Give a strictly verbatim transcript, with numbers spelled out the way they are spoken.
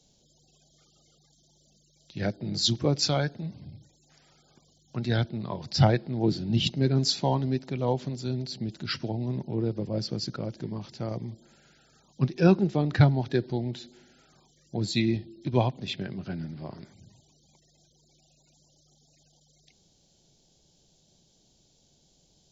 Die hatten super Zeiten und die hatten auch Zeiten, wo sie nicht mehr ganz vorne mitgelaufen sind, mitgesprungen oder wer weiß, was sie gerade gemacht haben. Und irgendwann kam auch der Punkt, wo sie überhaupt nicht mehr im Rennen waren.